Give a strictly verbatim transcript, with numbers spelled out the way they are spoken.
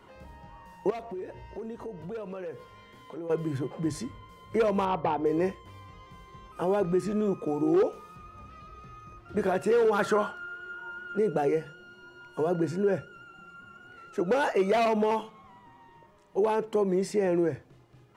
ó wá pé ó ní kó gbé ọmọ rẹ̀ kó lè wá gbé sí iye ọmọ abàmì ni àwọn agbè sínú ìkòrò bí ká tí ń wọn aṣọ ní ìgbà yẹn àwọn agbè sínú ẹ̀ ṣùgbọ́n ìyá ọmọ ó wá ń tọ́ mi sí ẹ̀rùn ẹ̀